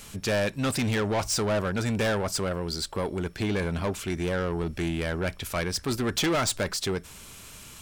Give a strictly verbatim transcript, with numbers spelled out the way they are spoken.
Uh, nothing here whatsoever, nothing there whatsoever was his quote. We'll appeal it and hopefully the error will be uh, rectified. I suppose there were two aspects to it.